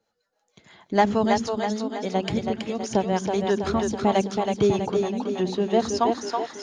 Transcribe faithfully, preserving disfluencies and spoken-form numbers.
La foresterie et l'agriculture s'avèrent les deux principales activités économiques de ce versant